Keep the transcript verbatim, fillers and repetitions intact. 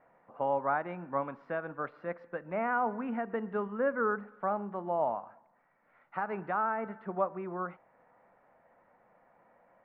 Paul writing, Romans seven, verse six, "But now we have been delivered from the law, having died to what we were